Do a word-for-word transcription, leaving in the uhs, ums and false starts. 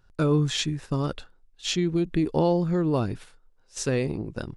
Oh, she thought she would be all her life saying them.